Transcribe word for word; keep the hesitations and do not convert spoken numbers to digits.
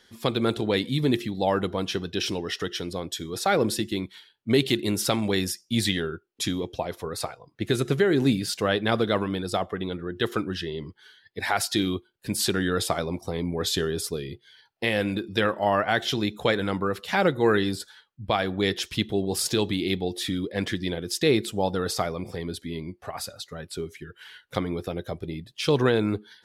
fundamental way, even if you lard a bunch of additional restrictions onto asylum seeking, make it in some ways easier to apply for asylum. Because at the very least, right, now the government is operating under a different regime. It has to consider your asylum claim more seriously. And there are actually quite a number of categories by which people will still be able to enter the United States while their asylum claim is being processed, right? So if you're coming with unaccompanied children,